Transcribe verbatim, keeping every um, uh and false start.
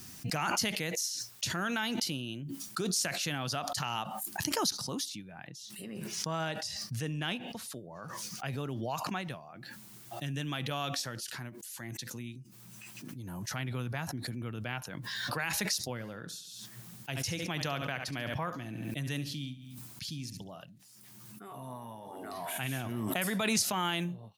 got tickets, turned nineteen, good section. I was up top. I think I was close to you guys. Maybe. But the night before, I go to walk my dog, and then my dog starts kind of frantically, you know, trying to go to the bathroom. He couldn't go to the bathroom. Graphic spoilers. I, I take, take my, my dog, dog back, back to my apartment, apartment, and then he pees blood. Oh, no. I know. Shoot. Everybody's fine.